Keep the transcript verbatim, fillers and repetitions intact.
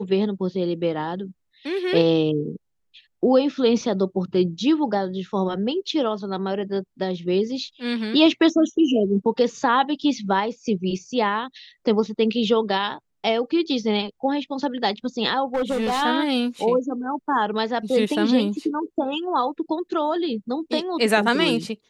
governo por ter liberado, Uhum. é, o influenciador por ter divulgado de forma mentirosa na maioria da- das vezes, Uhum. e as pessoas que jogam, porque sabe que vai se viciar, então você tem que jogar, é o que dizem, né? Com responsabilidade. Tipo assim, ah, eu vou jogar Justamente. hoje, amanhã eu paro. Mas a- tem gente que Justamente. não tem o autocontrole, não E- tem o autocontrole. Exatamente.